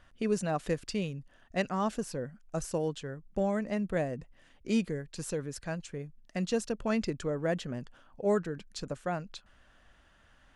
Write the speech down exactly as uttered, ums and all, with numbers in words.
He was now fifteen, an officer, a soldier, born and bred, eager to serve his country, and just appointed to a regiment, ordered to the front.